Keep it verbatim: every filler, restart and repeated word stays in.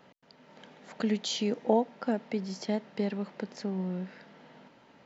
включи окко пятьдесят первых поцелуев